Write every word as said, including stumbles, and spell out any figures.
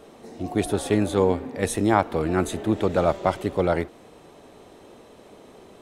In questo senso è segnato innanzitutto dalla particolarità